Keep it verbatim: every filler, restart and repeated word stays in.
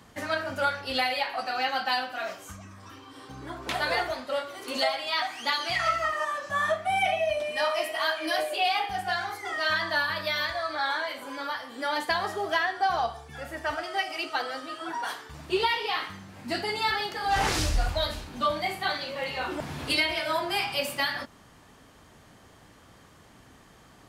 Hacemos el control, Hilaria, o te voy a matar otra vez. No puedo. Dame el control, Hilaria, dame el control. ¡Mami! No, está, no es cierto, estábamos jugando. Ah, ya, no mames, no, no, estamos jugando. Se está muriendo de gripa, no es mi culpa. Hilaria, yo tenía veinte dólares en mi cajón. ¿Dónde están, mi querida? Hilaria, ¿dónde están?